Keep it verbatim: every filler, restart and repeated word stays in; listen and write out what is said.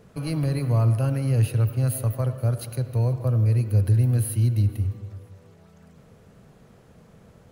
कि मेरी वालदा ने ये अशरफियाँ सफ़र खर्च के तौर पर मेरी गदड़ी में सी दी थी।